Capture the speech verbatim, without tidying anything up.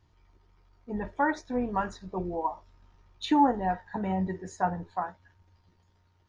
In the first three months of the war, Chulinev commanded the southern front.